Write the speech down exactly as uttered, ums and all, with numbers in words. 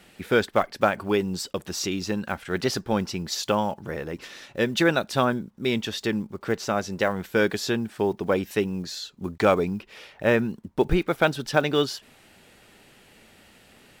First back-to-back wins of the season after a disappointing start, really. Um, during that time, me and Justin were criticising Darren Ferguson for the way things were going. Um, but Peterborough fans were telling us